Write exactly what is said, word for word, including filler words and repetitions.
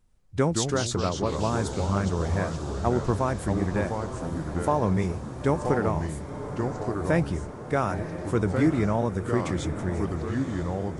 Don't stress about what lies behind or ahead. I will provide for you today. Follow me, don't put it off. Thank you, God, for the beauty in all of the creatures you create.